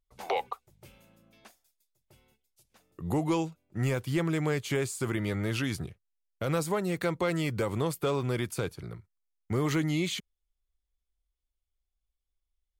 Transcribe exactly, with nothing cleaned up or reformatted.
Бог. Google – неотъемлемая часть современной жизни, а название компании давно стало нарицательным. Мы уже не ищем